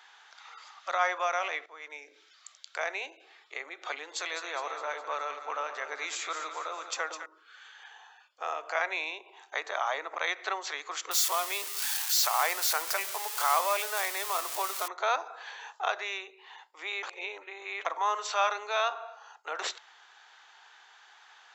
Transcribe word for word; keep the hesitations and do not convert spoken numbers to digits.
రాయబారాలు అయిపోయినాయి, కానీ ఏమీ ఫలించలేదు. ఎవరి రాయబారాలు కూడా, జగదీశ్వరుడు కూడా వచ్చాడు. కానీ అయితే ఆయన ప్రయత్నం శ్రీకృష్ణస్వామి ఆయన సంకల్పము కావాలని ఆయనేమో అనుకోడు కనుక అది వీరి కర్మానుసారంగా నడుస్తుంది.